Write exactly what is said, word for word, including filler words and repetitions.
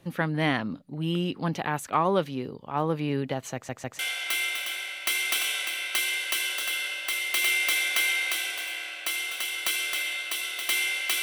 from them, we want to ask all of you, all of you Death, Sex, Sex, Sex.